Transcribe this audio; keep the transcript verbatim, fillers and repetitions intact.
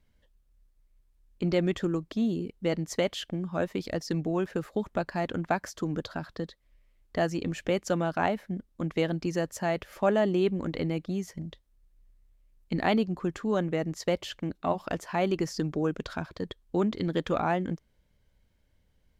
In der Mythologie werden Zwetschgen häufig als Symbol für Fruchtbarkeit und Wachstum betrachtet, da sie im Spätsommer reifen und während dieser Zeit voller Leben und Energie sind. In einigen Kulturen werden Zwetschgen auch als heiliges Symbol betrachtet und in Ritualen und